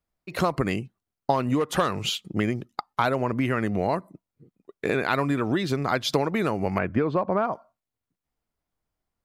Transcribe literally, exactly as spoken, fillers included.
a company on your terms, meaning I don't want to be here anymore, and I don't need a reason. I just don't want to be no more. My deal's up. I'm out.